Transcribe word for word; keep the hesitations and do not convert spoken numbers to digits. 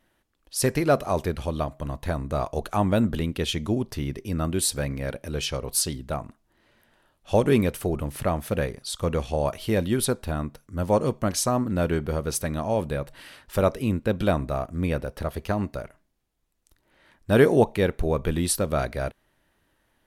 Se till att alltid ha lamporna tända och använd blinkers i god tid innan du svänger eller kör åt sidan. Har du inget fordon framför dig ska du ha helljuset tänt, men var uppmärksam när du behöver stänga av det för att inte blända medtrafikanter. När du åker på belysta vägar,